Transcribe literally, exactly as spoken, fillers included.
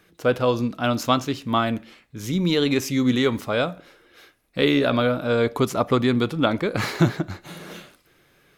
zwanzig einundzwanzig mein siebenjähriges Jubiläum feiere. Hey, einmal äh, kurz applaudieren bitte, danke.